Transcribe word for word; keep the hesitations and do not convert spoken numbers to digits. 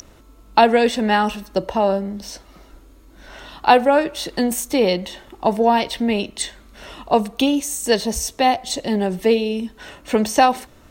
I wrote him out of the poems. I wrote instead of white meat, of geese that are spat in a V from South